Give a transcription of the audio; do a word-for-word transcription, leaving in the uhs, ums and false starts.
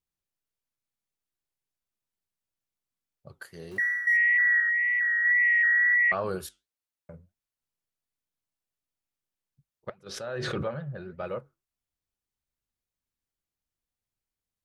Ok. Wow, es- ¿Cuánto está? Discúlpame, el valor.